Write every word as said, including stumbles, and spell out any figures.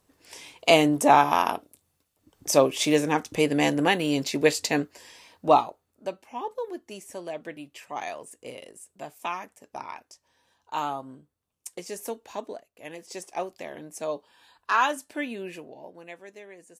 And uh, so she doesn't have to pay the man the money, and she wished him well. The problem with these celebrity trials is the fact that um, it's just so public and it's just out there. And so, as per usual, whenever there is a